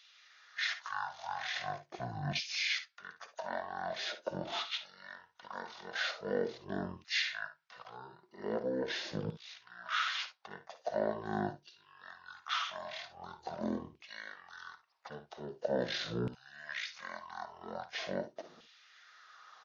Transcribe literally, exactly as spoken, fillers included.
Sprawa jest spotkania z gościem prawosławnym Cipru oraz również spotkanie ekumeniczne z migrantami. To pokazuje zdanie Macaku.